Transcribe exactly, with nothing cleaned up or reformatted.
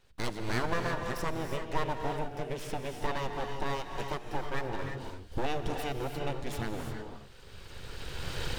আজ মাওলানা ভাসানী বিজ্ঞান ও প্রযুক্তি বিশ্ববিদ্যালয় কর্তৃক একাত্তর কেন্দ্রে হয়ে উঠেছে নতুন একটি সংগ্রাম।